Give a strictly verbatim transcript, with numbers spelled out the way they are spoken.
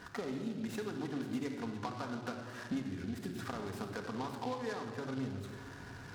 И беседовать будем с директором департамента недвижимости цифровой СНТ Подмосковья Федором Минцевым.